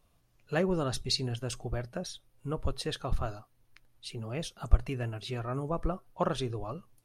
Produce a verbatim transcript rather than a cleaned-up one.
L'aigua de les piscines descobertes no pot ser escalfada, si no és a partir d'energia renovable o residual.